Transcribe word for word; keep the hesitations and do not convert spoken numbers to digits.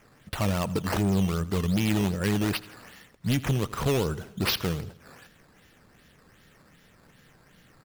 time out but Zoom or go to meeting or any of these, you can record the screen.